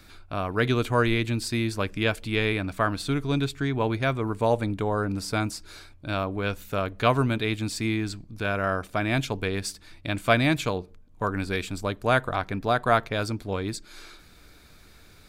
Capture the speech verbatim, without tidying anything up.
uh, regulatory agencies like the F D A and the pharmaceutical industry. Well, we have a revolving door in the sense uh, with uh, government agencies that are financial based and financial organizations like BlackRock, and BlackRock has employees.